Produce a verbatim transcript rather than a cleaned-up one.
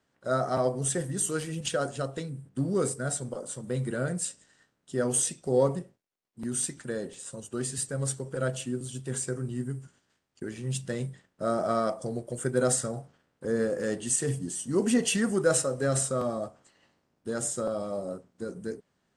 a- a alguns serviços. Hoje a gente já, já tem duas, né? São, ba- são bem grandes, que é o Sicoob e o Sicredi. São os dois sistemas cooperativos de terceiro nível que hoje a gente tem a, a- como confederação é, é, de serviço. E o objetivo dessa, dessa, dessa,